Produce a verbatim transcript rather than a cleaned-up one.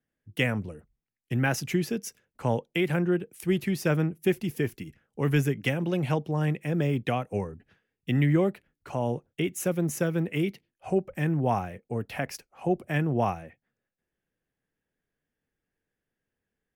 GAMBLER. In Massachusetts, call eight hundred, three two seven, five oh five oh or visit gambling helpline m a dot org. In New York, call eight seven seven eight, hope N Y or text HOPE-N Y.